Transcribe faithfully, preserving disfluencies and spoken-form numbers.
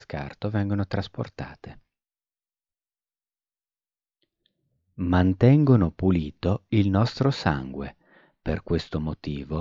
scarto vengono trasportate. Mantengono pulito il nostro sangue. Per questo motivo